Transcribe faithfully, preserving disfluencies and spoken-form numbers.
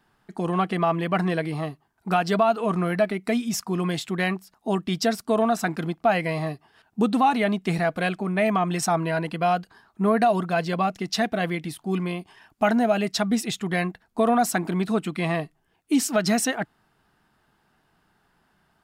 Corona के मामले बढ़ने लगे हैं। गाजियाबाद और नोएडा के कई स्कूलों में स्टूडेंट्स और टीचर्स कोरोना संक्रमित पाए गए हैं। बुधवार यानी तेरह अप्रैल को नए मामले सामने आने के बाद नोएडा और गाजियाबाद के छह प्राइवेट स्कूल में पढ़ने वाले छब्बीस स्टूडेंट कोरोना संक्रमित हो चुके हैं। इस वजह से